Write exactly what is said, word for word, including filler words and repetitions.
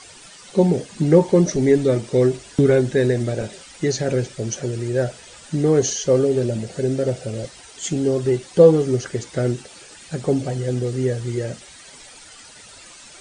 ¿Cómo? No consumiendo alcohol durante el embarazo. Y esa responsabilidad no es solo de la mujer embarazada, sino de todos los que están acompañando día a día